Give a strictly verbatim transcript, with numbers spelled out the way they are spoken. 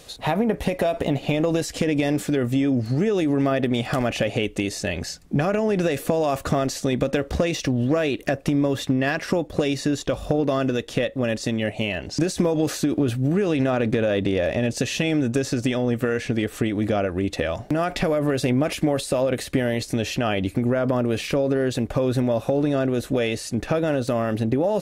Having to pick up and handle this kit again for the review really reminded me how much I hate these things. Not only do they fall off constantly, but they're placed right at the most natural places to hold onto the kit when it's in your hands. This mobile suit was really not a good idea, and it's a shame that this is the only version of the Efreet we got at retail. Noct, however, is a much more solid experience than the Schneid. You can grab onto his shoulders and pose him while holding onto his waist and tug on his arms and do all